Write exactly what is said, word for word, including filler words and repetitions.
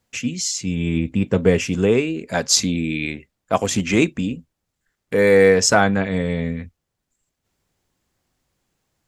si Tita Beshi Lay at si ako si J P, eh sana eh